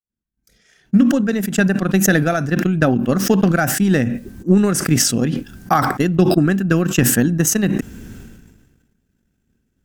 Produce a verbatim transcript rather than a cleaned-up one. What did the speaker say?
Nu pot beneficia de protecția legală a dreptului de autor fotografiile unor scrisori, acte, documente de orice fel, desenete